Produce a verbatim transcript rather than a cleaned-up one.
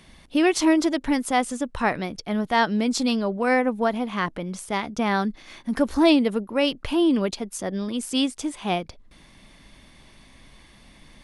He returned to the princess's apartment, and without mentioning a word of what had happened, sat down and complained of a great pain which had suddenly seized his head.